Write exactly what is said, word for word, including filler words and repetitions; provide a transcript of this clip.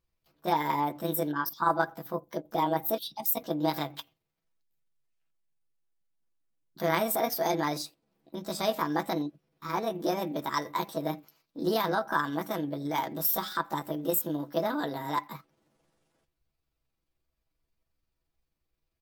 ت- تنزل مع اصحابك تفك بتاع، ما تسيبش نفسك لدماغك. طب انا عايز اسالك سؤال معلش، انت شايف عامه هل الجانب بتاع الاكل ده ليه علاقه عامه بال... بالصحه بتاعه الجسم وكده ولا لا؟